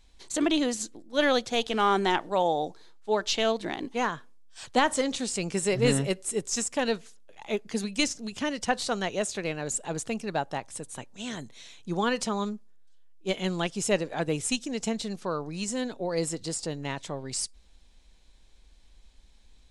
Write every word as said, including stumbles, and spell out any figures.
Somebody who's literally taken on that role for children. Yeah. That's interesting because it mm-hmm. is, it's, it's just kind of, because we just, we kind of touched on that yesterday, and I was, I was thinking about that because it's like, man, you want to tell them, and like you said, are they seeking attention for a reason, or is it just a natural response?